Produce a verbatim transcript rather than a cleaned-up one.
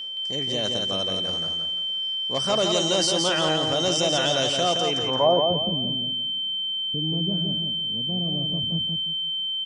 كيف جاءت الضالين هنا؟ وخرج الناس معه فنزل على شاطئ الفرات ثم دعا وضرب صفحة